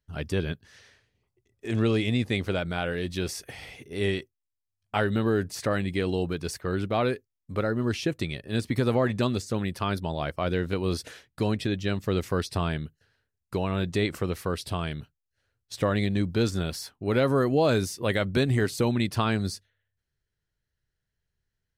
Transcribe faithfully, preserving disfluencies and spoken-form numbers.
I didn't. And really anything for that matter, it just, it, I remember starting to get a little bit discouraged about it, but I remember shifting it. And it's because I've already done this so many times in my life. Either if it was going to the gym for the first time, going on a date for the first time, starting a new business, whatever it was, like I've been here so many times